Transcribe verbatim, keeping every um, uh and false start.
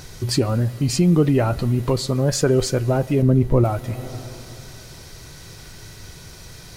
I singoli atomi possono essere osservati e manipolati.